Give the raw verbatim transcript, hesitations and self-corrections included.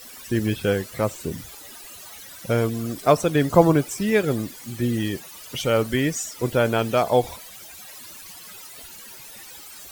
ziemlich äh, krass sind. Ähm, außerdem kommunizieren die Shelbys untereinander auch